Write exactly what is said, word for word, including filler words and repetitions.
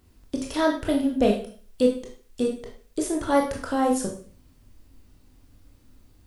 It can't bring him back. It, it isn't right to cry so.